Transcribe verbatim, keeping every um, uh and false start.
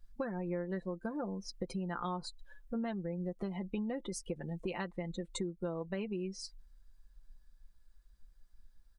"Where are your little girls?" Bettina asked, remembering that there had been notice given of the advent of two girl babies.